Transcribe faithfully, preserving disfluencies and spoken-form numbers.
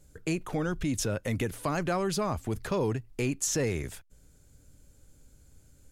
Eight Corner Pizza and get five dollars off with code eight save.